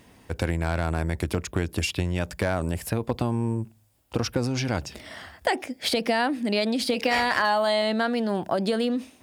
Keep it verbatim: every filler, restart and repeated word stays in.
veterinára, najmä keď očkujete šteniatka, nechce ho potom troška zožrať? Tak šteká, riadne šteká, ale maminu oddelím